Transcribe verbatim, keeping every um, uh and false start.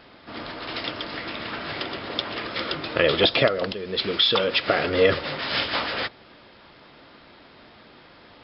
And it will just carry on doing this little search pattern here.